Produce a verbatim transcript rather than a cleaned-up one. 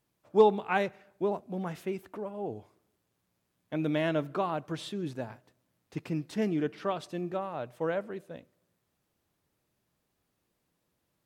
Will, I, will, will my faith grow? And the man of God pursues that, to continue to trust in God for everything.